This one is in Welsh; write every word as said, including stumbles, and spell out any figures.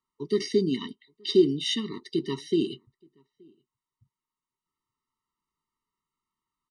o dy lluniau cyn siarad gyda thi.